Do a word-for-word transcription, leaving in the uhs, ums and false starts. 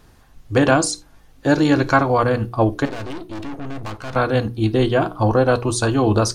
Beraz, Herri Elkargoaren aukerari hirigune bakarraren ideia aurreratu zaio udazkenean.